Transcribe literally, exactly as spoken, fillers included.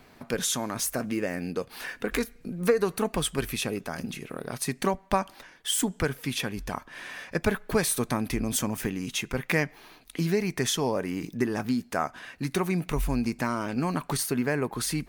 persona sta vivendo, perché vedo troppa superficialità in giro, ragazzi, troppa superficialità, e per questo tanti non sono felici, perché i veri tesori della vita li trovi in profondità, non a questo livello così